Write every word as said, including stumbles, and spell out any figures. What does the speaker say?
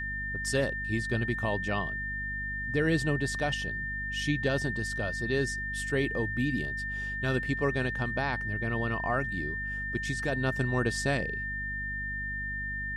That's it. He's going to be called John. There is no discussion. She doesn't discuss. It is straight obedience. Now the people are going to come back and they're going to want to argue, but she's got nothing more to say.